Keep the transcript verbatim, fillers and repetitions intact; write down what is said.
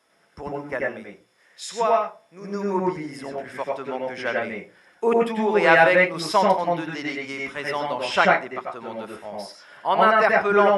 pour nous calmer. Soit nous nous mobilisons plus fortement que jamais, autour et avec nos cent trente-deux délégués présents dans chaque département de France, en interpellant